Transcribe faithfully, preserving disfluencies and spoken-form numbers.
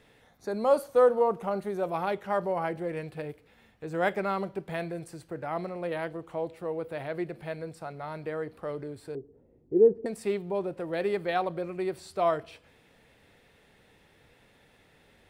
So in most third world countries have a high carbohydrate intake, as their economic dependence is predominantly agricultural with a heavy dependence on non-dairy produces. It is conceivable that the ready availability of starch